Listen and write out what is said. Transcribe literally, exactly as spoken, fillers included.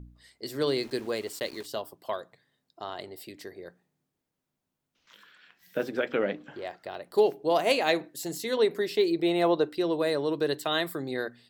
is really a good way to set yourself apart uh, in the future here. That's exactly right. Yeah, got it. Cool. Well, hey, I sincerely appreciate you being able to peel away a little bit of time from your